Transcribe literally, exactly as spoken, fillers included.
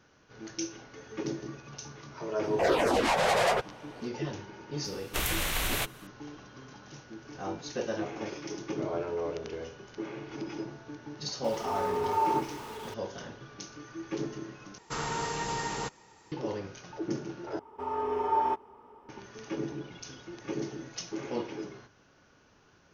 How would I vote? You can, easily. I'll spit that out quick. No, I don't know what I'm doing. Just hold R the whole time. Keep holding. Hold.